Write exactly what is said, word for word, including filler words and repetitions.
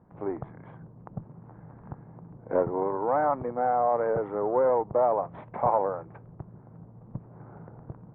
fleeces. That will round him out as a well-balanced, tolerant